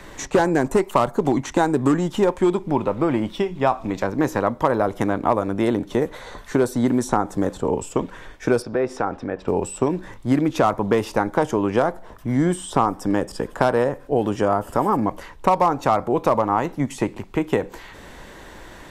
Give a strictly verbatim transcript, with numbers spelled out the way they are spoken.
Üçgenden tek farkı bu. Üçgende bölü iki yapıyorduk. Burada bölü iki yapmayacağız. Mesela paralel kenarın alanı diyelim ki şurası yirmi santimetre olsun. Şurası beş santimetre olsun. yirmi çarpı beşten kaç olacak? yüz santimetre kare olacak. Tamam mı? Taban çarpı o tabana ait yükseklik. Peki